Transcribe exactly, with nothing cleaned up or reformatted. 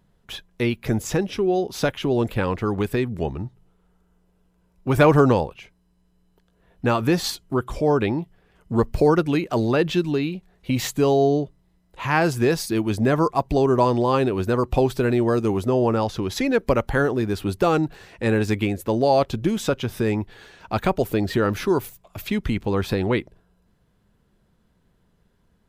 a consensual sexual encounter with a woman without her knowledge. Now, this recording, reportedly, allegedly, he still has this. It was never uploaded online. It was never posted anywhere. There was no one else who has seen it, but apparently this was done, and it is against the law to do such a thing. A couple things here. I'm sure a few people are saying, wait,